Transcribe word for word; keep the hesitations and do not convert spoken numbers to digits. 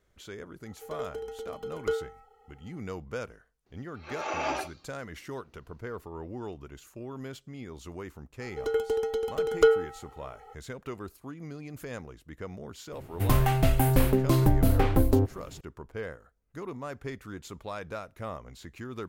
say everything's fine, stop noticing. But you know better. And your gut knows that time is short to prepare for a world that is four missed meals away from chaos. My Patriot Supply has helped over three million families become more self-reliant. It's a company Americans trust to prepare. Go to my patriot supply dot com and secure their